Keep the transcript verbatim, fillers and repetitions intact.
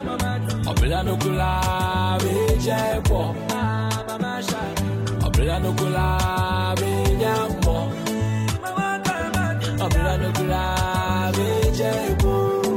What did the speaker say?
Obila no kula be jebo. Mama sha. Obila no kula be nyambo. Mama kama. Obila no kula be jebo.